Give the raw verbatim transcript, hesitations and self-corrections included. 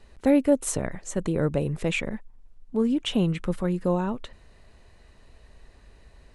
"Very good, sir," said the urbane fisher. "Will you change before you go out?"